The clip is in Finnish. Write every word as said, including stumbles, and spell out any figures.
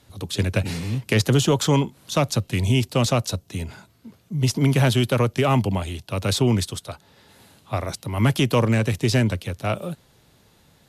että mm-hmm. kestävyysjuoksuun satsattiin, hiihtoon satsattiin. Minkähän syystä ruvettiin ampumahiihtoa tai suunnistusta harrastamaan. Mäkitorneja tehtiin sen takia, että